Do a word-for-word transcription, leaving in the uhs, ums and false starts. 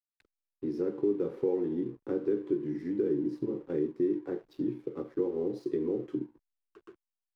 Isacco da Forlì, adepte du judaïsme, a été actif à Florence et Mantoue.